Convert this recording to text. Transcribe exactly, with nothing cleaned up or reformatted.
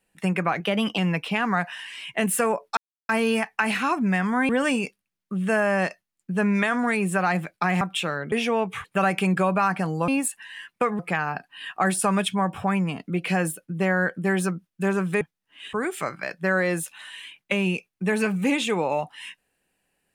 think about getting in the camera. And so I I have memory, really the the memories that I've I have captured, visual that I can go back and look at, but look at are so much more poignant because there there's a there's a vi- proof of it. There is a there's a visual